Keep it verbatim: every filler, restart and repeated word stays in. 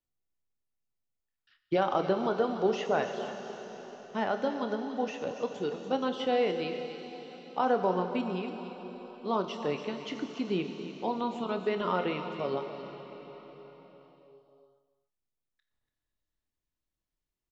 Ya adam adam boş ver. Hayır, adam adamı boş ver. Atıyorum ben aşağıya ineyim. Arabama bineyim. Lunch'tayken çıkıp gideyim. Ondan sonra beni arayın falan.